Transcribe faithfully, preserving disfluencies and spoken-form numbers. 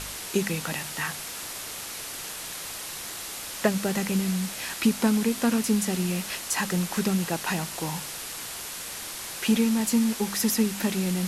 이글거렸다. 땅바닥에는 빗방울이 떨어진 자리에 작은 구덩이가 파였고 비를 맞은 옥수수 이파리에는